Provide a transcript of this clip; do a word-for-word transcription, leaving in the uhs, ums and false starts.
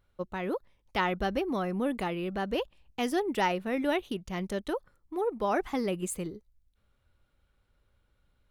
পাৰোঁ তাৰ বাবে মই মোৰ গাড়ীৰ বাবে এজন ড্ৰাইভাৰ লোৱাৰ সিদ্ধান্তটো মোৰ বৰ ভাল লাগিছিল।